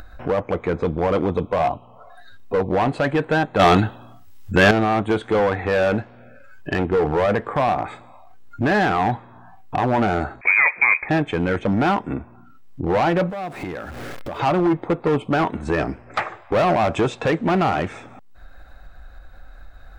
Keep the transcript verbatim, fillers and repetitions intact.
replicates of what it was above. But once I get that done, then I'll just go ahead and go right across. Now, I want to pay attention. There's a mountain right above here. So how do we put those mountains in? Well, I'll just take my knife